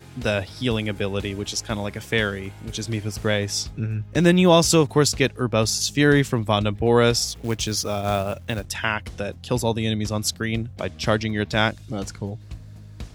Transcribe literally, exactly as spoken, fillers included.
the healing ability, which is kind of like a fairy, which is Mipha's Grace. Mm-hmm. And then you also, of course, get Urbosa's Fury from Vanda Boris, which is uh, an attack that kills all the enemies on screen by charging your attack. That's cool.